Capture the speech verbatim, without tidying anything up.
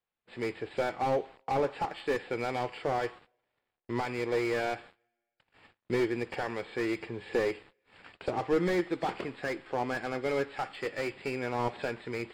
to me to say, I'll, I'll attach this and then I'll try manually uh, moving the camera so you can see. So I've removed the backing tape from it and I'm going to attach it eighteen and a half centimetres